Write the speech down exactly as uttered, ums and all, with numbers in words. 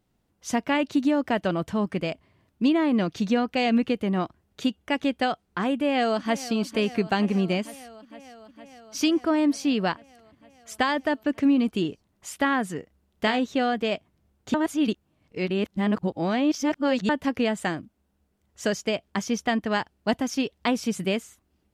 社会起業家とのトークで未来の起業家へ向けてのきっかけとアイデアを発信していく番組です。進行 エムシー はスタートアップコミュニティスターズ代表で川尻うれなのこ応援者小岩拓也さん、そしてアシスタントは私アイシスです。